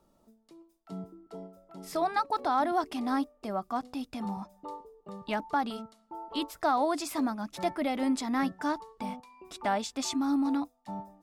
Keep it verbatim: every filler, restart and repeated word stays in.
そんなことあるわけないって分かっていても、やっぱりいつか王子様が来てくれるんじゃないかって期待してしまうもの。